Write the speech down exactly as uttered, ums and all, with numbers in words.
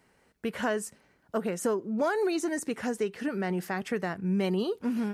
Because, okay, so one reason is because they couldn't manufacture that many. Mm-hmm.